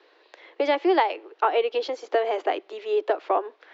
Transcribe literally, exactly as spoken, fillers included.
which I feel like our education system has like deviated from